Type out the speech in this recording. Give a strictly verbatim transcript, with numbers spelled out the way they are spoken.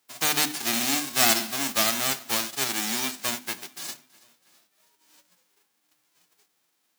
After its release, the album garnered positive reviews from critics.